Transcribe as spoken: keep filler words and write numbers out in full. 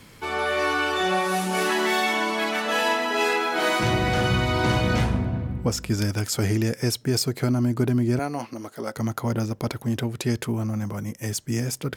Wasikiza idhaa Kiswahili ya S B S ukiwa na migode migerano, na makala kama kawaida zapata kwenye tovuti yetu anwani ambayo ni s b s dot